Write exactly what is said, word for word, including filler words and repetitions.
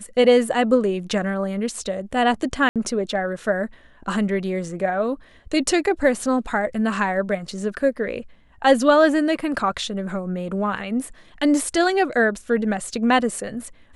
It is, I believe, generally understood that at the time to which I refer, a hundred years ago, they took a personal part in the higher branches of cookery, as well as in the concoction of homemade wines and distilling of herbs for domestic medicines,